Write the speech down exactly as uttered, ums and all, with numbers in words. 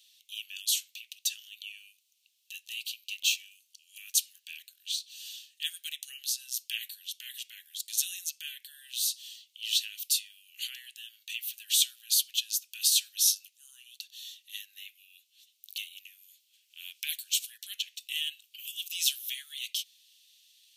emails from people telling you that they can get you lots more backers. Everybody promises backers, backers, backers, gazillions of backers. You just have to hire them and pay for their service, which is the best service in the world, and they will get you new uh, backers for your project. And all of these are very